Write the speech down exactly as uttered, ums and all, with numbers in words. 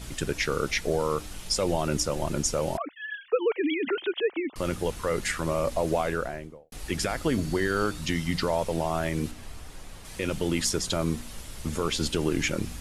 to the church, or so on and so on and so on. Clinical approach from a, a wider angle. Exactly where do you draw the line in a belief system versus delusion?